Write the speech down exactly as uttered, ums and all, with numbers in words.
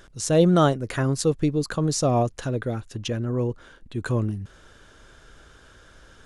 The same night, the Council of People's Commissars telegraphed to General Dukhonin.